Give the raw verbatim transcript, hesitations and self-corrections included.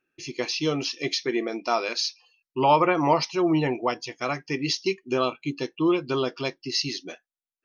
modificacions experimentades, l'obra mostra un llenguatge característic de l'arquitectura de l'eclecticisme.